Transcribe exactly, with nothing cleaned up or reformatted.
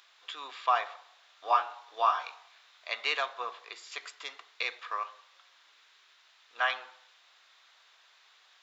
two five one Y and date of birth is sixteenth April nineteen